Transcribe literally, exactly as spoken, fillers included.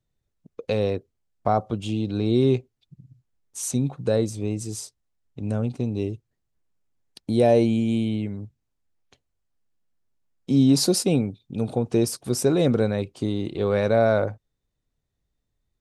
É papo de ler cinco, dez vezes e não entender. E aí, e isso assim, num contexto que você lembra, né? Que eu era